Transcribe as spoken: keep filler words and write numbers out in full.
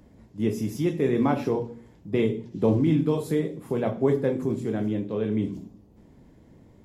diecisiete de mayo de dos mil doce fue la puesta en funcionamiento del mismo.